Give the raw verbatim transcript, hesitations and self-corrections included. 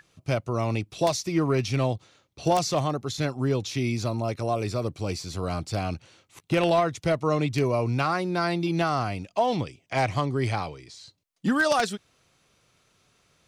pepperoni plus the original plus one hundred percent real cheese, unlike a lot of these other places around town. Get a large pepperoni duo, nine ninety-nine, only at Hungry Howie's. You realize we